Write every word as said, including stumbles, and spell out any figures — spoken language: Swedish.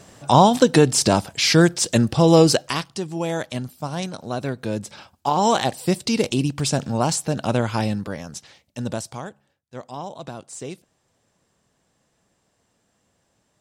All the good stuff, shirts and polos, activewear, and fine leather goods, all at fifty to eighty percent less than other high-end brands. And the best part? They're all about safe.